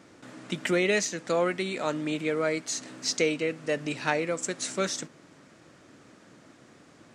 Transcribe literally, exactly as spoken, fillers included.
The greatest authority on meteorites stated that the height of its first